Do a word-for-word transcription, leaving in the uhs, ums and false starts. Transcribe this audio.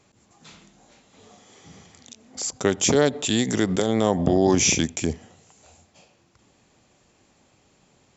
скачать игры дальнобойщики